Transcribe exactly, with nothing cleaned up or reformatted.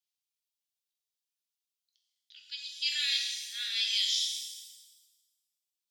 Только ни хера не знаешь.